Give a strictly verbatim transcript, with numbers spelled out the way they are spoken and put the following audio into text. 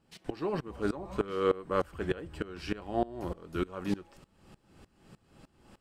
Bonjour, je me présente, euh, bah, Frédéric, gérant de Gravelines Optique.